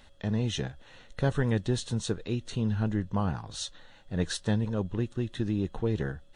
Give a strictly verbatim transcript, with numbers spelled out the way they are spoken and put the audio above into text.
and Asia, covering a distance of eighteen hundred miles, and extending obliquely to the equator,